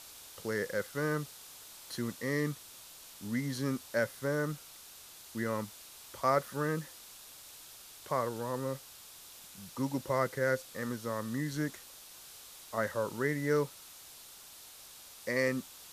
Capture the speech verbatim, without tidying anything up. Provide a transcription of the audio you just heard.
Player F M, TuneIn, Reason F M. We on Podfriend, Podorama, Google Podcasts, Amazon Music, iHeartRadio, and